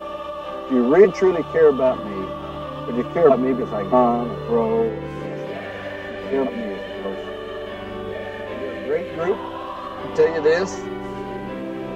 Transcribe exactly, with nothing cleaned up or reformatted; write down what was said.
Do you really truly care about me? Or do you care about me because I run or throw? You care about me as a person. You're a great group. I'll tell you this.